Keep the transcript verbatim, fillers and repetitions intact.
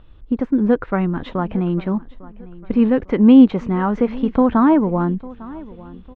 He doesn't look very much like an angel, but he looked at me just now as if he thought I were one.